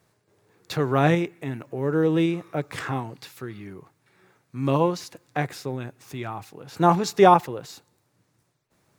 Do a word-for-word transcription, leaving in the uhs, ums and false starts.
to write an orderly account for you, most excellent Theophilus. Now, who's Theophilus?